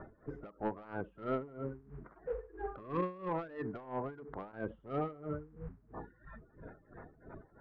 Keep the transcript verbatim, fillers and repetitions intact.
la province, pour aller dans le prince.